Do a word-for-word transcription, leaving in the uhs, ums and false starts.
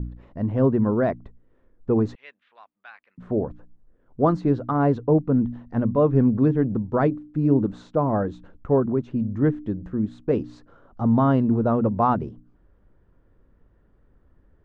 and held him erect, though his head flopped back and forth. Once his eyes opened, and above him glittered the bright field of stars toward which he drifted through space, a mind without a body.